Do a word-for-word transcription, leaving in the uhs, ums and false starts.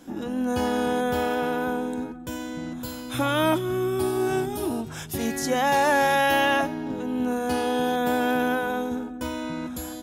Fitiana.